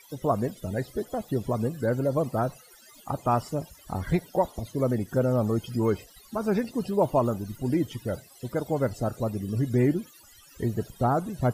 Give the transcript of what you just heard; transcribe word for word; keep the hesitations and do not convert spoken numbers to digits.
O Flamengo está na expectativa, o Flamengo deve levantar a taça, a Recopa Sul-Americana na noite de hoje. Mas a gente continua falando de política. Eu quero conversar com Adelino Ribeiro, ex-deputado, vai